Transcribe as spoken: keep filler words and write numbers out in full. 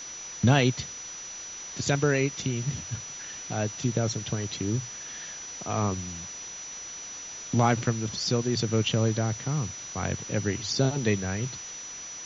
night, December eighteenth, uh, twenty twenty-two, um, live from the facilities of Ocelli dot com, live every Sunday night